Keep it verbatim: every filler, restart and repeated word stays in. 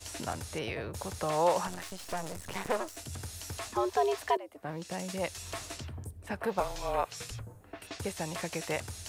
なんていうことをお話ししたんですけど、本当に疲れてたみたいで、昨晩は今朝にかけて